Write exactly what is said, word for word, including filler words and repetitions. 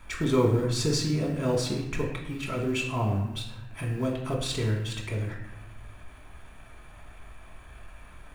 'Twas over, Sissy and Elsie took each other's arms and went upstairs together.